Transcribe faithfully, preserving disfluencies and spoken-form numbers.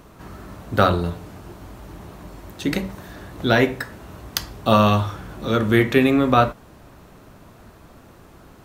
डालना। ठीक है, लाइक like, अगर वेट ट्रेनिंग में बात